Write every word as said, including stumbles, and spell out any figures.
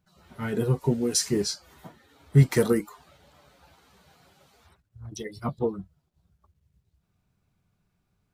A ver, eso cómo es que es. Uy, qué rico. Allá en Japón.